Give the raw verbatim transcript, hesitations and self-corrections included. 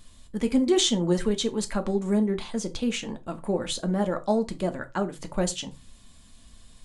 The condition with which it was coupled rendered hesitation, of course, a matter altogether out of the question.